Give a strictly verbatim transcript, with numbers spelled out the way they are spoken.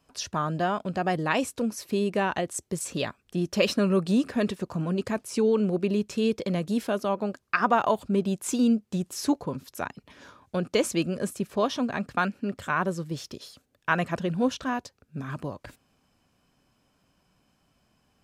sparender und dabei leistungsfähiger als bisher. Die Technologie könnte für Kommunikation, Mobilität, Energieversorgung, aber auch Medizin die Zukunft sein. Und deswegen ist die Forschung an Quanten gerade so wichtig. Anne-Kathrin Hochstraat, Marburg.